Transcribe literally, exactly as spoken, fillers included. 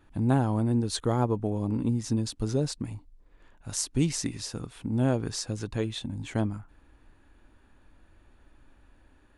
and now an indescribable uneasiness possessed me, a species of nervous hesitation and tremor.